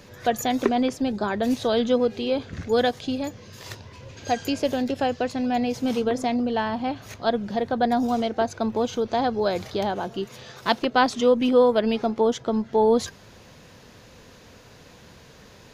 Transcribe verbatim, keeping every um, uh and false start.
Percent मैंने इसमें garden soil जो होती है वो रखी है। थर्टी से ट्वेंटी फाइव परसेंट मैंने इसमें रिवर सैंड मिलाया है और घर का बना हुआ मेरे पास कंपोस्ट होता है वो ऐड किया है। बाकी आपके पास जो भी हो, वर्मी कंपोस्ट, कंपोस्ट